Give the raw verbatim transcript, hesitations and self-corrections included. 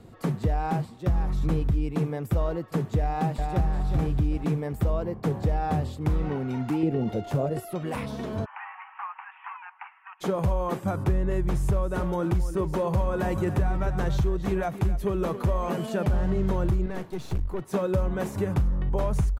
تو جشن میگیریم امسال، تو جشن میگیریم امسال، تو جشن میمونیم بیرون تا چهار صبح. چهار پا بنویس آدم و لیست و باحال، اگه دعوت نشدی رفتی تو لاکار. امشب بنی مالی نکشی کتالار، مسکه باس